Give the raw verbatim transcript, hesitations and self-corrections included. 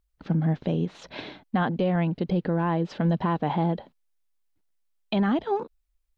from her face, not daring to take her eyes from the path ahead. "And I don't